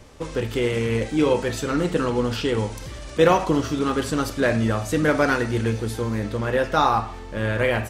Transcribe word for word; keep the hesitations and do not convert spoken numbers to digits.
perché io personalmente non lo conoscevo, però ho conosciuto una persona splendida. Sembra banale dirlo in questo momento, ma in realtà eh, ragazzi,